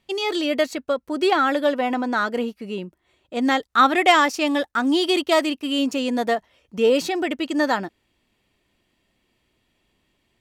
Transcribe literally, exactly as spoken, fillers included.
Senior leadership പുതിയ ആളുകൾ വേണമെന്ന് ആഗ്രഹിക്കുകയും എന്നാൽ അവരുടെ ആശയങ്ങൾ അംഗീകരിക്കാതിരിക്കുകയും ചെയ്യുന്നത് ദേഷ്യം പിടിപ്പിക്കുന്നതാണ്.